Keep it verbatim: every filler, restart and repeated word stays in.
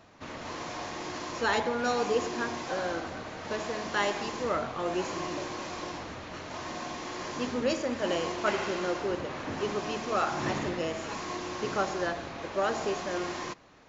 So I don't know this uh, person buy before or recently. If recently, quality no good. If before, I think it's because the, the bronze system